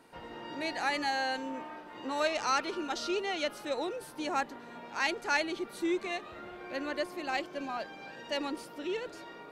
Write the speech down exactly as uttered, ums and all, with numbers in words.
Mit einer neuartigen Maschine jetzt für uns, die hat einteilige Züge, wenn man das vielleicht einmal demonstriert.